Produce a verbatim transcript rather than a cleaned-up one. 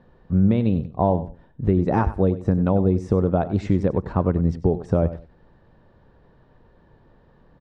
many of these athletes and all these sort of uh, issues that were covered in this book. So